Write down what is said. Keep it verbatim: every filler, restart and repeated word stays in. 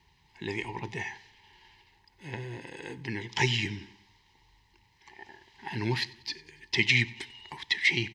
الذي أورده ابن القيم عن وفد تجيب أو تجيب